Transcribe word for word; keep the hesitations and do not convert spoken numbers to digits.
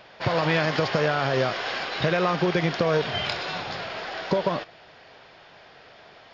Pallamiehen tuosta jäähän ja heillä on kuitenkin toi koko